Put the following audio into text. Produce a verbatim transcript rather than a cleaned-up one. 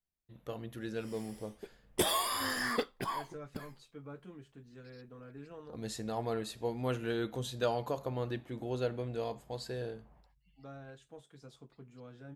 parmi tous les albums ou pas? Ouais, ça va faire un petit peu bateau, mais je te dirais dans la légende, Ah, non? mais c'est normal aussi. Pour moi, je le considère encore comme un des plus gros albums de rap français. euh. Bah, je pense que ça se reproduira jamais.